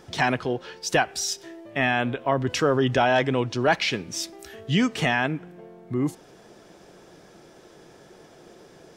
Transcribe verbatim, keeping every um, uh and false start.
mechanical steps and arbitrary diagonal directions. You can move